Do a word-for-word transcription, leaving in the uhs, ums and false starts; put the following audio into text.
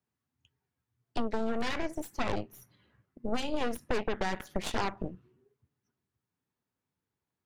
In the United States, we use paperbacks for shopping.